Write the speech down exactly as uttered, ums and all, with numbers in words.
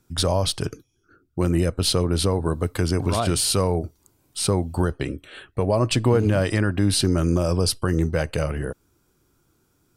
exhausted when the episode is over because it was right. just so, so gripping. But why don't you go ahead and uh, introduce him and uh, let's bring him back out here.